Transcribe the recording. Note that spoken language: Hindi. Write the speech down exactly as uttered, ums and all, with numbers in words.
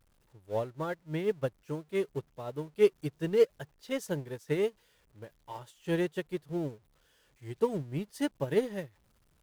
वॉलमार्ट में बच्चों के उत्पादों के इतने अच्छे संग्रह से मैं आश्चर्यचकित हूँ। ये तो उम्मीद से परे है।